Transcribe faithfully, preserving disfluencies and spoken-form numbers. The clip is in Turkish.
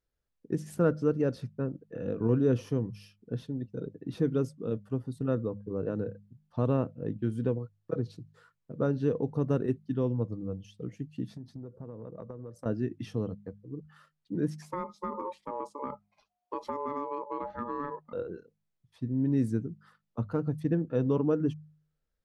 Eski sanatçılar gerçekten e, rolü yaşıyormuş. Ya şimdikiler işe biraz e, profesyonel bakıyorlar. Yani para e, gözüyle baktıkları için ya bence o kadar etkili olmadığını ben düşünüyorum. Çünkü işin içinde para var. Adamlar sadece iş olarak yapıyor bunu. Şimdi eski sanatçılar var işte mesela. Geçenlerde bir Orhan Pamuk'un e, filmini izledim. Bak kanka film e, normalde